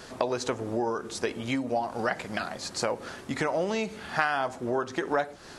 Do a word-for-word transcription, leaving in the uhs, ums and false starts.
a list of words that you want recognized. So you can only have words get recognized